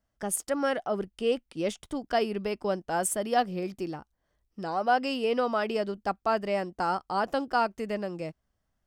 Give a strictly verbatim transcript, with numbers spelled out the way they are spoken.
Customer ಅವ್ರ್ cake ಎಷ್ಟ್ ತೂಕ ಇರ್ಬೇಕು ಅಂತ ಸರ್ಯಾಗ್ ಹೇಳ್ತಿಲ್ಲ. ನಾವಾಗೇ ಏನೋ ಮಾಡಿ ಅದು ತಪ್ಪಾದ್ರೆ ಅಂತ ಆತಂಕ ಆಗ್ತಿದೆ ನಂಗೆ.